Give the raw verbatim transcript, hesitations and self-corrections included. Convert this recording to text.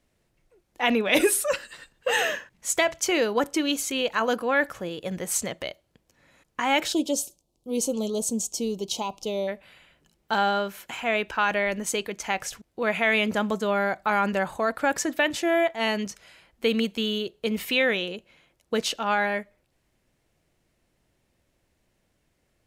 Anyways. Step two, what do we see allegorically in this snippet? I actually just recently listened to the chapter of Harry Potter and the Sacred Text where Harry and Dumbledore are on their Horcrux adventure and they meet the Inferi, which are